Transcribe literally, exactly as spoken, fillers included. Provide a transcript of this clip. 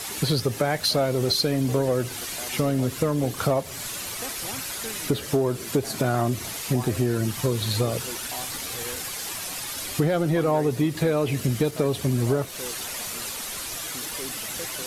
This is the back side of the same board, showing the thermal cup. This board fits down into here and closes up. We haven't hit all the details. You can get those from the ref